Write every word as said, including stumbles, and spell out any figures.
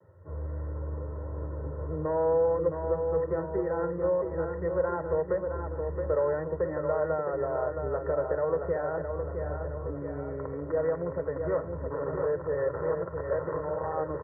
No, los, los, los que han tirando siempre eran a tope, pero obviamente tenían la, la, la, la carretera bloqueada y, y había mucha tensión. Entonces, eh, no, no